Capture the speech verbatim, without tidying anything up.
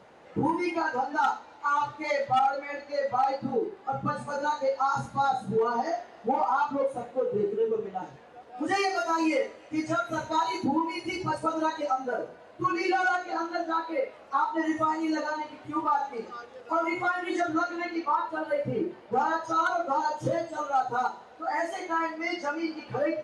भूमि का धंधा आपके बाड़मेर के बायथू और पचपदरा के आसपास हुआ है, वो आप लोग सबको देखने को मिला है। मुझे ये बताइए कि जब सरकारी भूमि थी पचपदरा के अंदर, तो लीलारा के अंदर जाके आपने रिफाइनरी लगाने की क्यों बात की? और रिफाइनरी जब लगने की बात चल रही थी, धारा चार और धारा छह चल रहा था, तो ऐसे टाइम में जमीन की खरीद